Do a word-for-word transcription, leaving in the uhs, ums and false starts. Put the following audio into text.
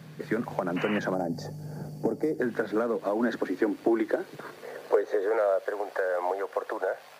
Juan Antonio Samaranch. ¿Por qué el traslado a una exposición pública? Pues es una pregunta muy oportuna.